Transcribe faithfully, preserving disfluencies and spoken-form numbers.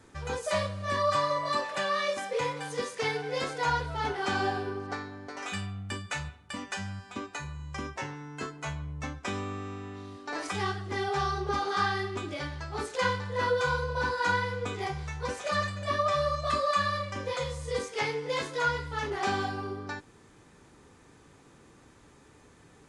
We zijn nou allemaal kruispinsers, kinders dort van nou. Ons klapt nou allemaal handen, ons klapt nou allemaal handen, ons klapt nou allemaal handen, zus kinders dort van nou.